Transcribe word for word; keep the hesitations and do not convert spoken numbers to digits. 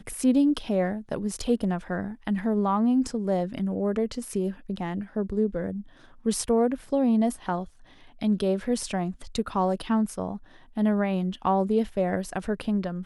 exceeding care that was taken of her, and her longing to live in order to see again her Bluebird, restored Florina's health, and gave her strength to call a council and arrange all the affairs of her kingdom